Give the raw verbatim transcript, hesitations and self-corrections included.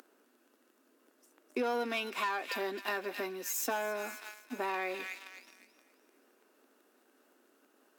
You're the main character and everything is so very